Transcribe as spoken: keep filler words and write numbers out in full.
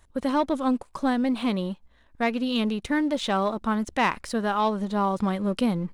With the help of Uncle Clem and Henny, Raggedy Andy turned the shell upon its back so that all of the dolls might look in.